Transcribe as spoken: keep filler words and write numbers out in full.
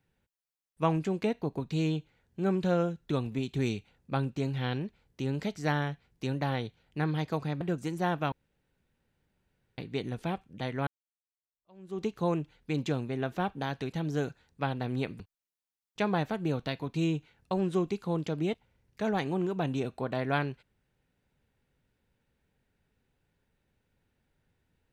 Vòng chung kết của cuộc thi Ngâm thơ Tưởng Vị Thủy bằng tiếng Hán, tiếng Khách Gia, tiếng Đài năm hai không hai ba được diễn ra vào Viện Lập pháp Đài Loan. Ông Du Tích Khôn, Viện trưởng Viện Lập pháp đã tới tham dự và đảm nhiệm. Trong bài phát biểu tại cuộc thi, ông Du Tích Khôn cho biết các loại ngôn ngữ bản địa của Đài Loan